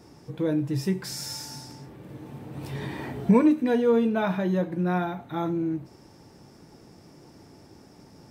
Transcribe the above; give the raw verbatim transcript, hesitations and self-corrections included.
twenty-six. Ngunit ngayon nahayag na ang